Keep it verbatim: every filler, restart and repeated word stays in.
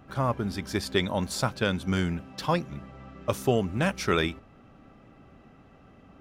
carbons existing on Saturn's moon Titan are formed naturally